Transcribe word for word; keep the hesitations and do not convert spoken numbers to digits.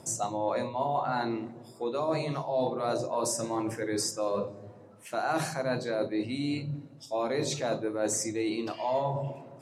سماء ماء، خدا این آب رو از آسمان فرستاد، فاخرج به، خارج کرد به وسیله این آب